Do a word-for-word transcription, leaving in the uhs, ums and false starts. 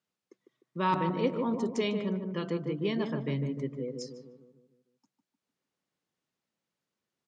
Wa bin ik om te tinken dat ik de ienige bin dy't it wit.